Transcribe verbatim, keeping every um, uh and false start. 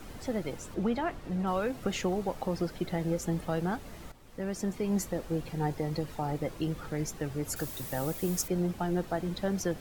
Consider this. We don't know for sure what causes cutaneous lymphoma. There are some things that we can identify that increase the risk of developing skin lymphoma, but in terms of